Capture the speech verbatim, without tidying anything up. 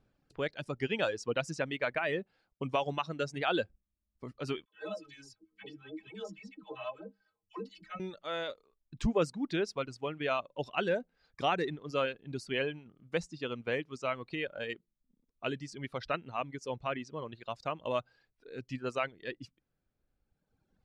Projekt einfach geringer ist, weil das ist ja mega geil. Und warum machen das nicht alle? Also, also dieses, wenn ich ein geringeres Risiko habe und ich kann äh, tu was Gutes, weil das wollen wir ja auch alle, gerade in unserer industriellen, westlicheren Welt, wo wir sagen, okay, ey, alle, die es irgendwie verstanden haben, gibt es auch ein paar, die es immer noch nicht gerafft haben, aber äh, die da sagen, ja, ich